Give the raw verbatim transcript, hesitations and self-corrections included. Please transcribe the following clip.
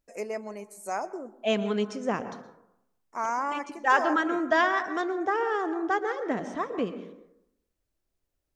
Ele é monetizado? É monetizado. Ah, monetizado, que mas não dá, mas não dá, não dá nada, sabe?